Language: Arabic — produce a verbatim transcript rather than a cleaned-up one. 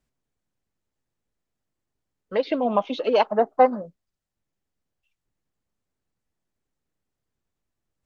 ماشي، ما هو ما فيش اي احداث تانية.